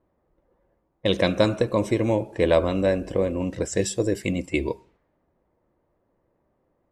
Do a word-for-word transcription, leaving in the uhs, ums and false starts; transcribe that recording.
El cantante confirmó que la banda entró en un receso definitivo.